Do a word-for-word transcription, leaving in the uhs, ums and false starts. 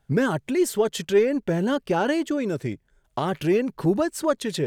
મેં આટલી સ્વચ્છ ટ્રેન પહેલાં ક્યારેય જોઈ નથી! આ ટ્રેન ખૂબ જ સ્વચ્છ છે!